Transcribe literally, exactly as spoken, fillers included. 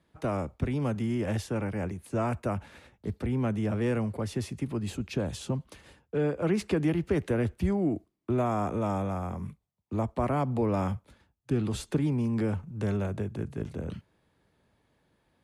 prima di essere realizzata e prima di avere un qualsiasi tipo di successo, eh, rischia di ripetere più la, la, la, la parabola dello streaming del, del, del, del